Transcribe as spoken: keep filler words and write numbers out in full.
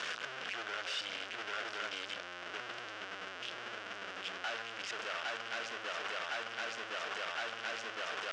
géographie, géographie, et cetera, et cetera, et cetera, et cetera, et cetera.